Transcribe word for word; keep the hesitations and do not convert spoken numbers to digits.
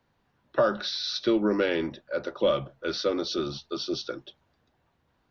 Parks still remained at the club as Souness's assistant.